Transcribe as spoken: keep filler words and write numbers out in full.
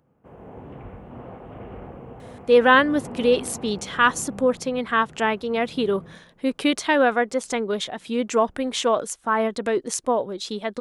They ran with great speed, half supporting and half dragging our hero, who could, however, distinguish a few dropping shots fired about the spot which he had